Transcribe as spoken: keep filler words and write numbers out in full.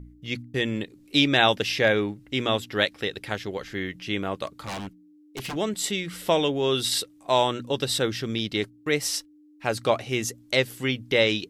you can email the show, emails directly at the casual watcher at gmail dot com. If you want to follow us on other social media, Chris has got his Everyday